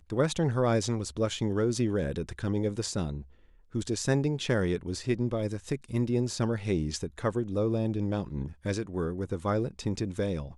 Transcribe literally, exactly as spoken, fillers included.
The western horizon was blushing rosy red at the coming of the sun, whose descending chariot was hidden by the thick Indian summer haze that covered lowland and mountain, as it were, with a violet-tinted veil.